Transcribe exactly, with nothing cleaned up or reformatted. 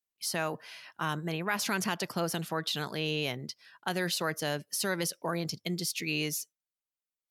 So um, many restaurants had to close, unfortunately, and other sorts of service-oriented industries